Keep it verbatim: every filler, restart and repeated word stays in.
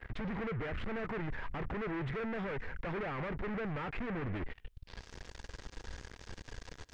যদি কোনো ব্যবসা না করি আর কোনো রোজগার না হয় তাহলে আমার পরিবার না খেয়ে মরবে।